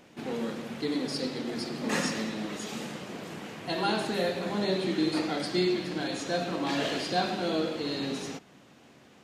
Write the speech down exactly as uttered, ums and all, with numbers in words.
for giving us sacred music from the Saint Louis. And lastly, I, I want to introduce our speaker tonight, Stefano Monaco. Stefano is